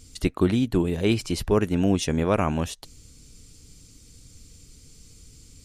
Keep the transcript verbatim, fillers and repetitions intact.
Liidu ja Eesti Spordimuuseumi varamust.